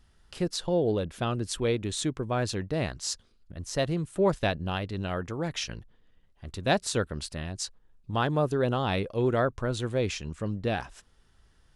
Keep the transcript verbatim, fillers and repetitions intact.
Kit's hole had found its way to Supervisor Dance and set him forth that night in our direction, and to that circumstance my mother and I owed our preservation from death.